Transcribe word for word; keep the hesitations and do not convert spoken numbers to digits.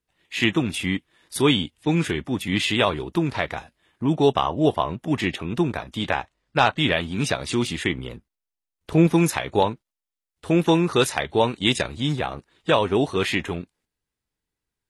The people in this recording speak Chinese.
是动区，所以风水布局时要有动态感。如果把卧房布置成动感地带，那必然影响休息睡眠。通风采光，通风和采光也讲阴阳，要柔和适中。